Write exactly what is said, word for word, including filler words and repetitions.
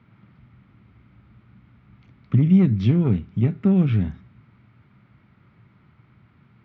привет джой я тоже